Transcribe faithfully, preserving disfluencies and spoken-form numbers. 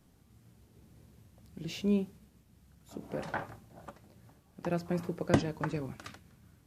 Lśni. Super. A teraz Państwu pokażę, jak on działa.